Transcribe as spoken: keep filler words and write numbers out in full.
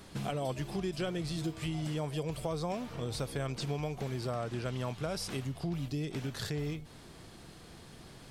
Alors du coup les jams existent depuis environ trois ans, euh, ça fait un petit moment qu'on les a déjà mis en place et du coup l'idée est de créer